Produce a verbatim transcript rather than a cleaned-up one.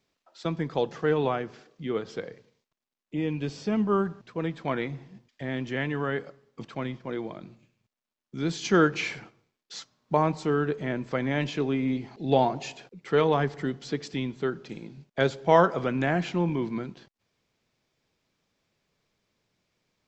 something called Trail Life U S A. In December twenty twenty and January of twenty twenty-one, this church sponsored and financially launched Trail Life Troop sixteen thirteen as part of a national movement